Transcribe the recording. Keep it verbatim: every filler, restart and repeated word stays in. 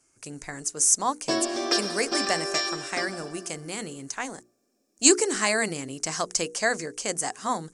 Working parents with small kids can greatly benefit from hiring a weekend nanny in Thailand. You can hire a nanny to help take care of your kids at home